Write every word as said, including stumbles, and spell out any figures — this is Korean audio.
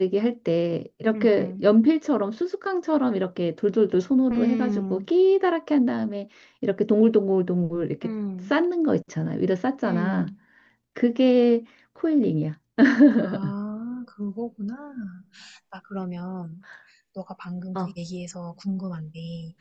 할 때 이렇게 음, 연필처럼 수수깡처럼 이렇게 돌돌돌 손으로 해가지고 음, 끼다랗게 한 다음에 이렇게 동글동글동글 이렇게 음, 쌓는 거 있잖아. 위로 쌓잖아. 음. 그게 코일링이야. 아, 그거구나. 나 그러면 너가 방금 그 어, 얘기해서 궁금한데,